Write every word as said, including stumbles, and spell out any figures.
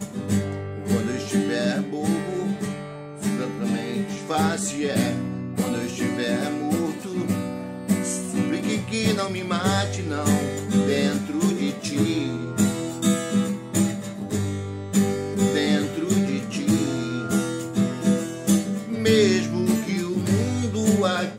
Quando eu estiver bobo, supletamente fácil é. Quando eu estiver morto, suplique que não me mate, não, dentro de ti. Dentro de ti. Mesmo que o mundo aqui